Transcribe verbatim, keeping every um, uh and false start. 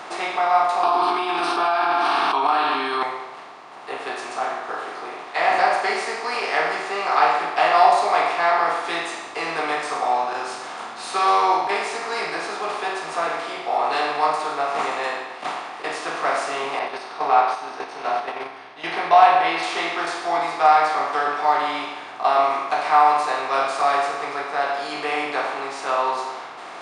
Take my laptop with me in this bag, but when I do, it fits inside me perfectly. And that's basically everything I could, and also my camera fits in the mix of all this. So basically, this is what fits inside the Keepall, and then once there's nothing in it, it's depressing and just collapses into nothing. You can buy base shapers for these bags from third-party um, accounts and websites and things like that. eBay definitely sells